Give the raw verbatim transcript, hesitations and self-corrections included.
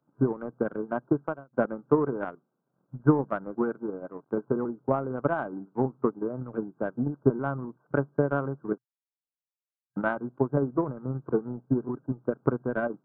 terrena che farà da mentore al giovane guerriero, tesoro il quale avrà il volto di Henry Cavill che l'anus presterà le sue. Ma Poseidone mentre Mickey Rourke interpreterà il